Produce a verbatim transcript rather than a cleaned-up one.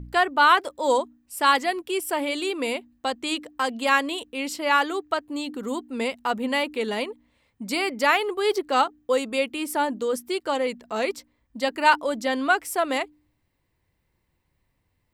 एकर बाद ओ 'साजन की सहेली' मे पतिक अज्ञानी ईर्ष्यालु पत्नीक रूपमे अभिनय कयलनि, जे जानबूझि कऽ ओहि बेटीसँ दोस्ती करैत अछि जकरा ओ जन्मक समय